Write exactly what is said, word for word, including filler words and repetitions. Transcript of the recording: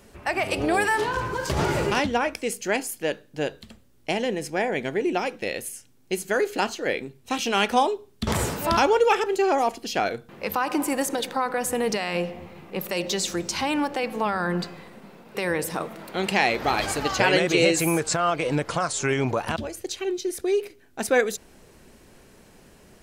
Okay, ignore them. I like this dress that, that Ellen is wearing. I really like this. It's very flattering. Fashion icon. I wonder what happened to her after the show. If I can see this much progress in a day, if they just retain what they've learned, there is hope. Okay, right, so the challenge is... They may be hitting the target in the classroom, but... What is the challenge this week? I swear it was...